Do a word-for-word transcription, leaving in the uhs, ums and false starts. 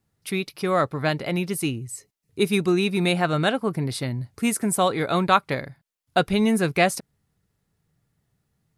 treat, cure, or prevent any disease. If you believe you may have a medical condition, please consult your own doctor. Opinions of guests